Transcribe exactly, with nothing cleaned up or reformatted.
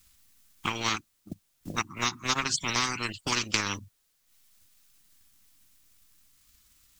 هو ن- ن- نهر اسمه نهر الفولجا.